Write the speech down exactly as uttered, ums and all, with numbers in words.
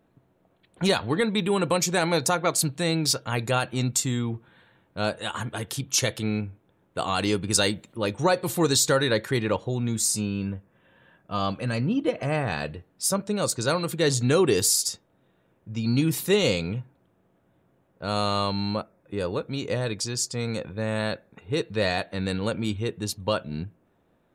yeah, we're going to be doing a bunch of that. I'm going to talk about some things I got into. Uh, I, I keep checking the audio because I, like, right before this started, I created a whole new scene. Um, and I need to add something else because I don't know if you guys noticed the new thing. Um, yeah, let me add existing that, hit that, and then let me hit this button.